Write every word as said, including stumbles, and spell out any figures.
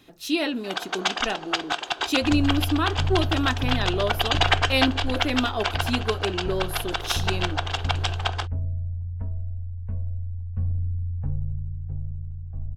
achiel mia ochiko gi praboro. Chiegni nus mar puothe ma Kenya loso en puothe ma ok tigo e loso chiemo.